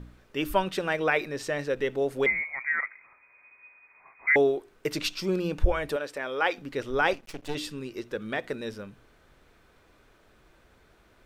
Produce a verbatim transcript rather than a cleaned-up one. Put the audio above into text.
They function like light in the sense that they're both waves. So it's extremely important to understand light, because light traditionally is the mechanism